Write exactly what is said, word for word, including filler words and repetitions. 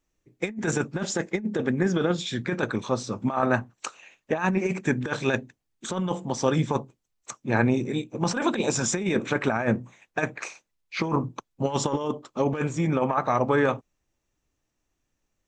أنت ذات نفسك أنت بالنسبة لشركتك الخاصة، بمعنى يعني اكتب دخلك، صنف مصاريفك، يعني ال- مصاريفك الأساسية بشكل عام، أكل، شرب، مواصلات أو بنزين لو معاك عربية.